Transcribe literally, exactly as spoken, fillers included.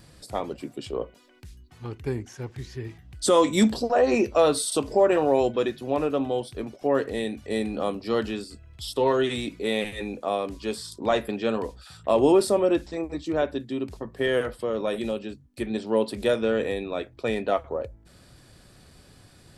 It's time with you for sure. Oh, thanks. I appreciate it. So you play a supporting role, but it's one of the most important in um, George's story and um, just life in general. Uh, what were some of the things that you had to do to prepare for, like, you know, just getting this role together and like playing Doc right?